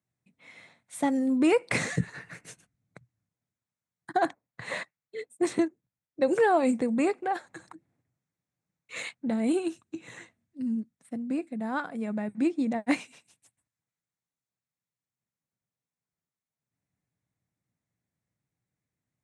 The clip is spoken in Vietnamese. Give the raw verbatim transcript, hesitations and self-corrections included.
Xanh biếc. Đúng rồi, từ biếc đó. Đấy. Ừm, xanh biếc rồi đó, giờ bà biết gì đây?